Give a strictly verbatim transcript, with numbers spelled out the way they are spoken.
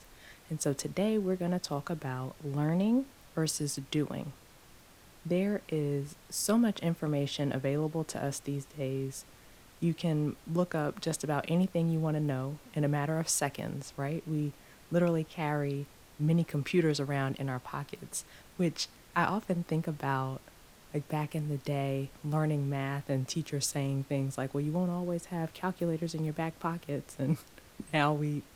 And so today we're going to talk about learning versus doing. There is so much information available to us these days. You can look up just about anything you want to know in a matter of seconds, right? We literally carry many computers around in our pockets, which I often think about, like back in the day, learning math and teachers saying things like, well, you won't always have calculators in your back pockets. And now we